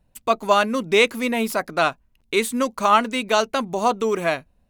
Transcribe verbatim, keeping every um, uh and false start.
ਪਕਵਾਨ ਨੂੰ ਦੇਖ ਵੀ ਨਹੀਂ ਸਕਦਾ, ਇਸ ਨੂੰ ਖਾਣ ਦੀ ਗੱਲ ਤਾਂ ਬਹੁਤ ਦੂਰ ਹੈ।